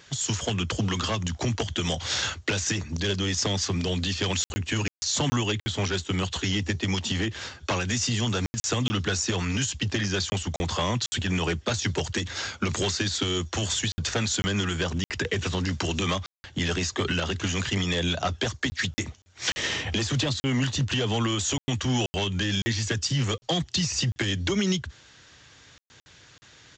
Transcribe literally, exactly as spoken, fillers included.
souffrant de troubles graves du comportement. Placé dès l'adolescence dans différentes structures, il semblerait que son geste meurtrier ait été motivé par la décision d'un médecin de le placer en hospitalisation sous contrainte, ce qu'il n'aurait pas supporté. Le procès se poursuit cette fin de semaine. Le verdict est attendu pour demain. Il risque la réclusion criminelle à perpétuité. Les soutiens se multiplient avant le second tour des législatives anticipées. Dominique